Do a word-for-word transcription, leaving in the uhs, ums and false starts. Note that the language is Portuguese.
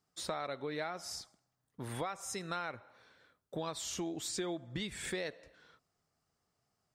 Saara, Goiás, vacinar com a su, o seu Bifet